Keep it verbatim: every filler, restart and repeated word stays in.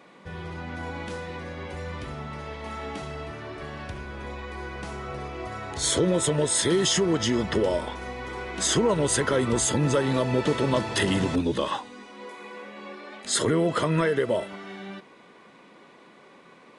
そもそも星照獣とは空の世界の存在が元となっているものだ。それを考えれば